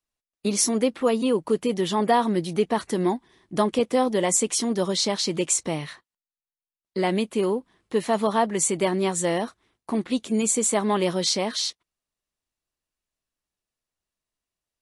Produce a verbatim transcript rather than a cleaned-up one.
Ils sont déployés aux côtés de gendarmes du département, d'enquêteurs de la section de recherche et d'experts. La météo, peu favorable ces dernières heures, complique nécessairement les recherches.